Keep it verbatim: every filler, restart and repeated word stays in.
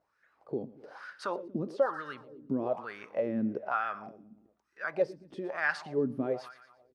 Cool. So let's start really broadly, and um, I guess to ask your advice